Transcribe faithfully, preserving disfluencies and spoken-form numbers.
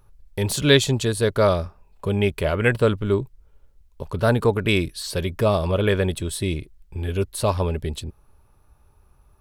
Installation చేసాక కొన్ని cabinet తలుపులు ఒకదానికొకటి సరిగ్గా అమరలేదని చూసి నిరుత్సాహమనిపించింది.